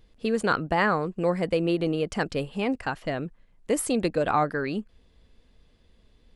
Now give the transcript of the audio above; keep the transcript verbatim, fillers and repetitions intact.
He was not bound, nor had they made any attempt to handcuff him. This seemed a good augury.